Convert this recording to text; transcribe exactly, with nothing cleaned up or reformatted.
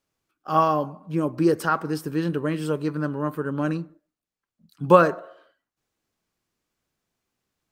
um, you know, be atop of this division. The Rangers are giving them a run for their money. But